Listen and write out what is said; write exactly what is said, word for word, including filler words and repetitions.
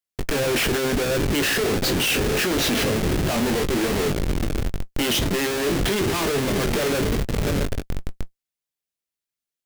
első röviden, és Scholz is, Scholz is a támogatója volt. És két-három napra kellett